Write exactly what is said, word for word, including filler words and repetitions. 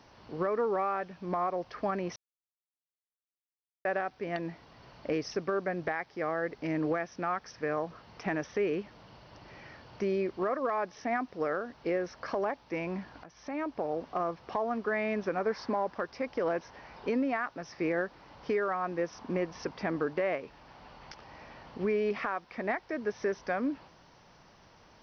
Rotorod Model twenty set up in a suburban backyard in West Knoxville, Tennessee. The Rotorod sampler is collecting a sample of pollen grains and other small particulates in the atmosphere here on this mid-September day. We have connected the system